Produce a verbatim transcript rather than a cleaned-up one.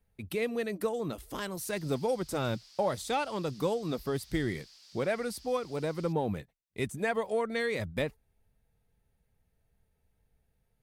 a game-winning goal in the final seconds of overtime, or a shot on the goal in the first period. Whatever the sport, whatever the moment, it's never ordinary at Bet.